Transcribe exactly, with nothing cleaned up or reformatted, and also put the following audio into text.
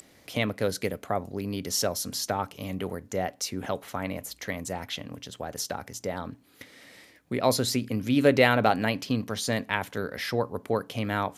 Cameco's going to probably need to sell some stock and or debt to help finance the transaction, which is why the stock is down. We also see Enviva down about nineteen percent after a short report came out